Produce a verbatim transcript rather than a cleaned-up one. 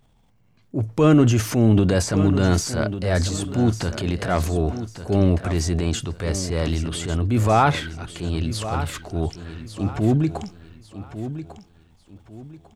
O pano de fundo dessa mudança é a disputa que ele travou com o presidente do P S L, Luciano Bivar, a quem ele desqualificou em público.